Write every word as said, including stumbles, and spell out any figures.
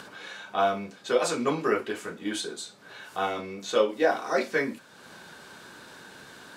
Um, so it has a number of different uses. Um, so yeah, I think